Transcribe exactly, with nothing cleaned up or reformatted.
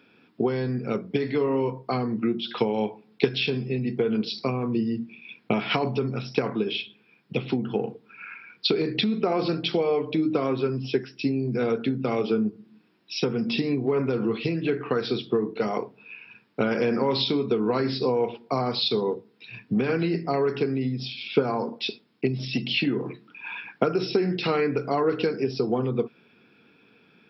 when uh, bigger armed groups called Kachin Independence Army uh, helped them establish the foothold. So in two thousand twelve, two thousand sixteen, uh, two thousand seventeen, when the Rohingya crisis broke out, uh, and also the rise of A S O, many Arakanese felt insecure. At the same time, the Arakan is one of the